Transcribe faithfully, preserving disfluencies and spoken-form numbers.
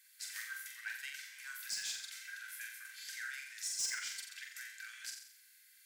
So therefore, I think more physicians would benefit from hearing these discussions, particularly those